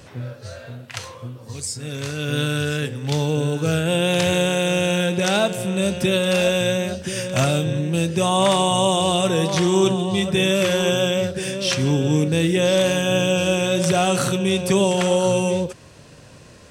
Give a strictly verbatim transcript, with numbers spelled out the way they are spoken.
حسين موغى دفنته هم دار جون میده شونه زخمی تو